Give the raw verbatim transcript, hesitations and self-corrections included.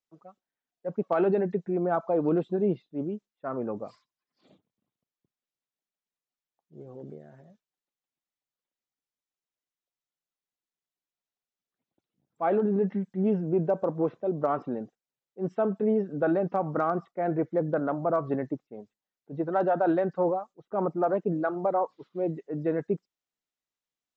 का, जबकि phylogenetic tree में आपका इवोल्यूशनरी हिस्ट्री भी शामिल होगा। ये हो गया है। Phylogenetic trees with the proportional branch length. In some trees, the length of branch can reflect the number of genetic change. तो जितना ज्यादा लेंथ होगा उसका मतलब है कि नंबर ऑफ उसमें जेनेटिक